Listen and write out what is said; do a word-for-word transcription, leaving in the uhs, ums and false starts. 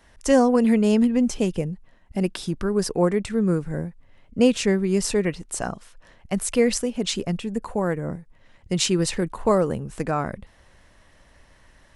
Still, when her name had been taken, and a keeper was ordered to remove her, nature reasserted itself, and scarcely had she entered the corridor than she was heard quarrelling with the guard.